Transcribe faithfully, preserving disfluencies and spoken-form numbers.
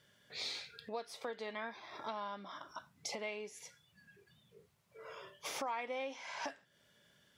What's for dinner? Um, today's Friday.